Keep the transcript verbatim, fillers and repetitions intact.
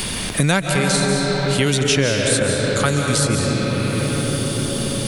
In that case, here is a chair, sir. Kindly be seated.